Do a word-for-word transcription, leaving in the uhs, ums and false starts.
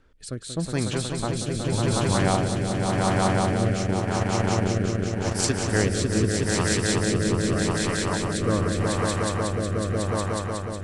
It's like something just passes my eyes. Sit very, sit very, sit very.